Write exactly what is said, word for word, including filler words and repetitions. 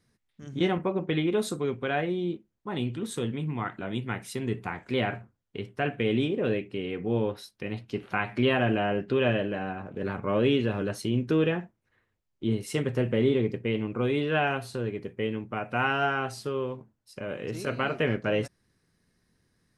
Y era un poco peligroso porque por ahí, bueno, incluso el mismo, la misma acción de taclear, está el peligro de que vos tenés que taclear a la altura de la, de las rodillas o la cintura. Y siempre está el peligro de que te peguen un rodillazo, de que te peguen un patadazo. O sea, esa Sí, parte me parece. totalmente.